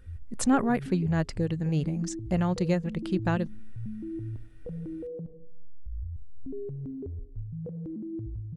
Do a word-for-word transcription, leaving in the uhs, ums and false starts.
It's not right for you not to go to the meetings, and altogether to keep out of...